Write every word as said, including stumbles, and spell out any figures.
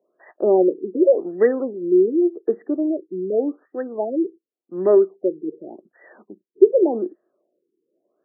And what it really means is getting it mostly right most of the time. Keep in mind,